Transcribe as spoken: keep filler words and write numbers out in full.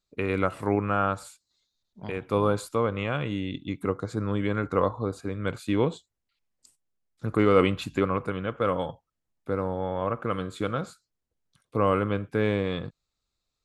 eh, las runas, eh, todo esto venía y, y creo que hacen muy bien el trabajo de ser inmersivos. El código Da Vinci, te digo, no lo terminé, pero, pero ahora que lo mencionas, probablemente